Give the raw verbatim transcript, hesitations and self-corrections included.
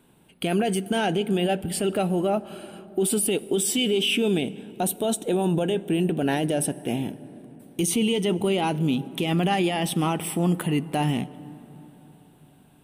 Camera जितना अधिक megapixel का होगा उससे उसी रेशियो में स्पष्ट एवं बड़े प्रिंट बनाए जा सकते हैं। इसीलिए जब कोई आदमी कैमरा या स्मार्टफोन खरीदता है